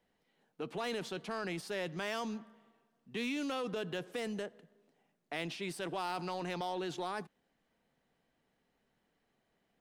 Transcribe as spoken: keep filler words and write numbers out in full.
The plaintiff's attorney said, "Ma'am, do you know the defendant?" And she said, "Why, I've known him all his life."